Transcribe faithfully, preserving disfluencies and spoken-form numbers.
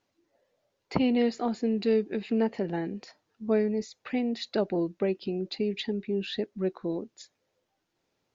Tieners Ossendorp of Netherlands won a sprint double breaking two championship records.